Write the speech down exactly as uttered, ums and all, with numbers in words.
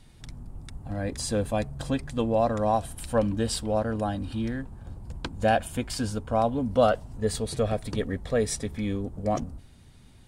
All right, so if I click the water off from this water line here, that fixes the problem, but this will still have to get replaced if you want